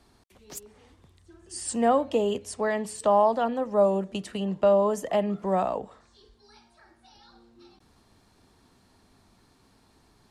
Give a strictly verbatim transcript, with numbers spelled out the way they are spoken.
Snow gates were installed on the road between Bowes and Brough.